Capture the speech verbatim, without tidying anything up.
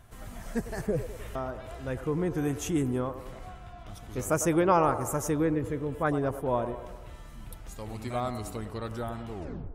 Dal commento del Cigno che sta seguendo, no, no, che sta seguendo i suoi compagni da fuori. Sto motivando, sto incoraggiando.